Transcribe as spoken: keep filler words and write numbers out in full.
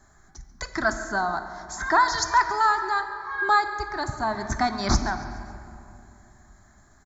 Ты красава. Скажешь так, ладно? Мать, ты красавец, конечно.